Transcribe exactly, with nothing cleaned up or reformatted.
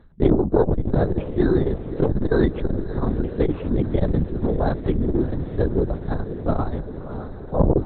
They will probably have a serious and very true conversation again into the last thing you said with a half sigh.